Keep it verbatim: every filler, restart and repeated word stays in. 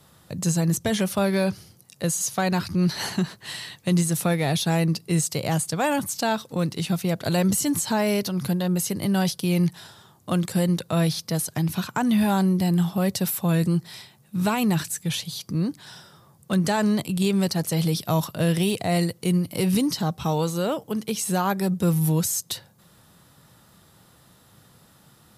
Das ist eine Special-Folge. Es ist Weihnachten. Wenn diese Folge erscheint, ist der erste Weihnachtstag und ich hoffe, ihr habt alle ein bisschen Zeit und könnt ein bisschen in euch gehen und könnt euch das einfach anhören, denn heute folgen Weihnachtsgeschichten und dann gehen wir tatsächlich auch reell in Winterpause und ich sage bewusst